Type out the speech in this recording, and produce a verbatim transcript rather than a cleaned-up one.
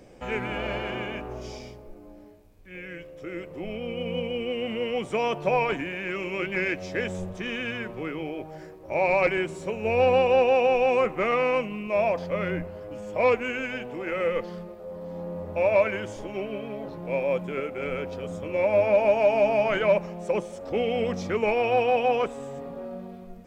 И ты думу затаил нечестивую, али славе нашей завидуешь, али служба тебе честная соскучилась?